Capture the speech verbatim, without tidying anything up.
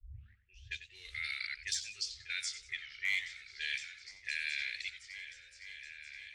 do setor, a questão das cidades inteligentes, é, é,